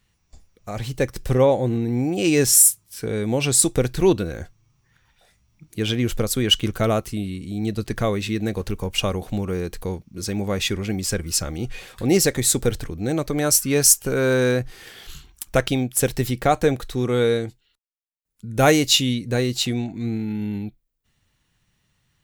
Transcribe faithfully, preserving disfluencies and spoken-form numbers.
Architekt Pro, on nie jest może super trudny. Jeżeli już pracujesz kilka lat i, i nie dotykałeś jednego tylko obszaru chmury, tylko zajmowałeś się różnymi serwisami, on nie jest jakoś super trudny, natomiast jest e, takim certyfikatem, który daje ci, daje ci mm,